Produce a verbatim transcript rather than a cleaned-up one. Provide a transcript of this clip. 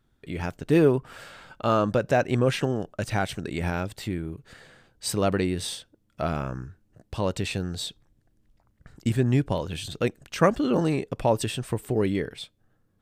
you have to do. Um, but that emotional attachment that you have to celebrities, um, politicians, even new politicians, like Trump was only a politician for four years.